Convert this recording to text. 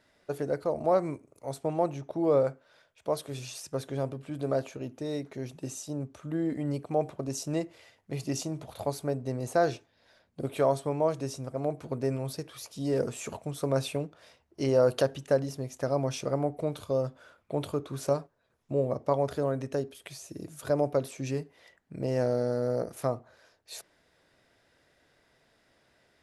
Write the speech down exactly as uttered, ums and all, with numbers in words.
Tout à fait d'accord. Moi, m- en ce moment, du coup, euh, je pense que j- c'est parce que j'ai un peu plus de maturité et que je dessine plus uniquement pour dessiner, mais je dessine pour transmettre des messages. Donc, euh, en ce moment, je dessine vraiment pour dénoncer tout ce qui est euh, surconsommation et euh, capitalisme, et cetera. Moi, je suis vraiment contre, euh, contre tout ça. Bon, on va pas rentrer dans les détails puisque c'est vraiment pas le sujet, mais euh, enfin.